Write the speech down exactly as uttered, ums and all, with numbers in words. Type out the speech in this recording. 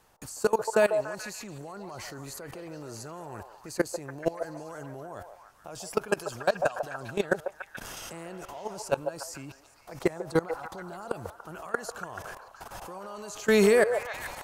It's so exciting. Once you see one mushroom, you start getting in the zone. You start seeing more and more and more. I was just looking at this red belt down here, and all of a sudden I see a Ganoderma applanatum, an artist conch, growing on this tree here.